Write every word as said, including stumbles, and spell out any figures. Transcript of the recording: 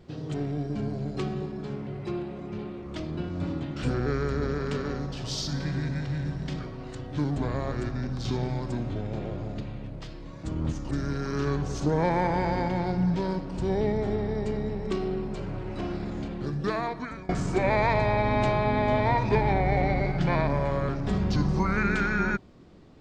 Can't you see the writings on the wall? I've cleared from the cold, and I will follow my to breathe.